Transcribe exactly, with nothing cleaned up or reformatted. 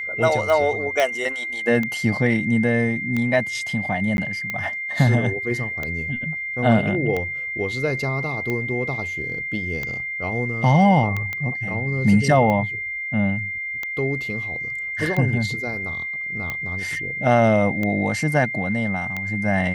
我那我那我讲实话，我感觉你你的体会，你的你应该是挺怀念的，是吧？是的，我非常怀念，非常怀念，因为嗯嗯。我我是在加拿大多伦多大学毕业的，然后呢，呃，哦然，OK，后呢这名校哦。边的大学嗯。都挺好的，不知道你是在哪哪哪里毕业的？呃，我我是在国内啦，我是在